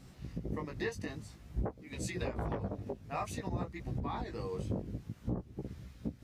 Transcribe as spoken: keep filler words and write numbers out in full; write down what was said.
from a distance, you can see that flow. Now, I've seen a lot of people buy those